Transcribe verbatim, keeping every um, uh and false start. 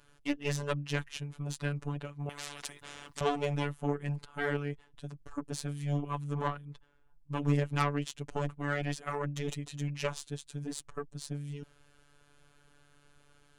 It is an objection from the standpoint of morality, belonging therefore entirely to the purposive view of the mind. But we have now reached a point where it is our duty to do justice to this purposive view.